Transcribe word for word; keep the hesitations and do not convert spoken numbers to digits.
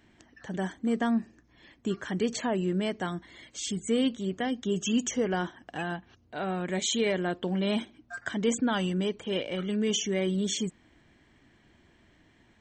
tanda nedang di khandecha yume tang shizegi da geji thela Russia la tongle khandesna yume the elume shue yin shi